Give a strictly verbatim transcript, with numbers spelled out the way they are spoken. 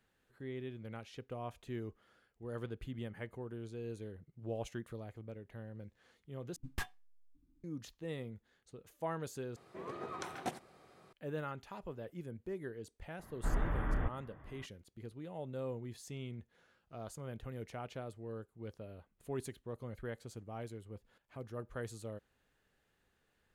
created and they're not shipped off to wherever the P B M headquarters is, or Wall Street for lack of a better term. And, you know, this huge thing so that pharmacists, and then on top of that, even bigger is pass those savings on to patients, because we all know, and we've seen uh, some of Antonio Chacha's work with uh, forty-six Brooklyn or three Access Advisors with how drug prices are